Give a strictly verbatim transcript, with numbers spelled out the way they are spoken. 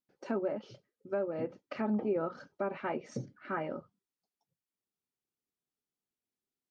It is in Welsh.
Tywyll, fywyd, carnguwch, barhaus, haul.